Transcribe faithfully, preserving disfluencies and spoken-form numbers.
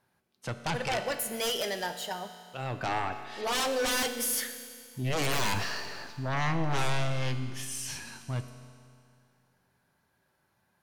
It's a bucket. What about, what's Nate in a nutshell? Oh, God. Long legs. Yeah. Long legs. What?